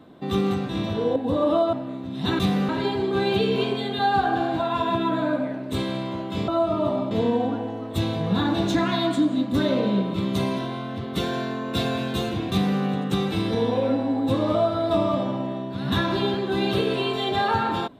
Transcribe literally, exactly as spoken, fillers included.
Oh, I've been breathing underwater. Oh, oh, I've been trying to be brave. Oh, oh, I've been breathing underwater.